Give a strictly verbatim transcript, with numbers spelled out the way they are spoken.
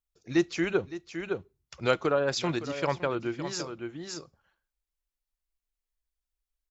l'étude, l'étude de la corrélation des différentes paires de devises, de devises